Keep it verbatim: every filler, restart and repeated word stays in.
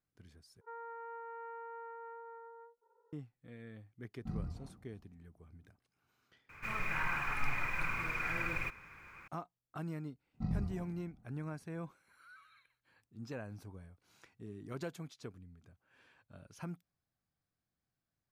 들으셨어요. 몇 개 들어와서 소개해드리려고 합니다. 아 아니 아니 현디 형님 안녕하세요. 이제 안 속아요. 예, 여자 청취자분입니다. 아,